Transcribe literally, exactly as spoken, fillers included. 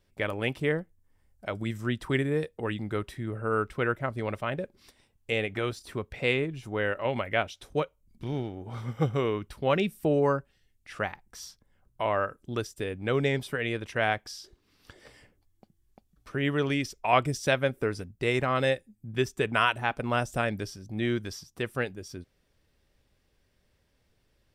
Got a link here. Uh, we've retweeted it, or you can go to her Twitter account if you want to find it. And it goes to a page where, oh my gosh, tw- ooh, twenty-four tracks are listed. No names for any of the tracks. Pre-release August seventh. There's a date on it. This did not happen last time. This is new. This is different. This is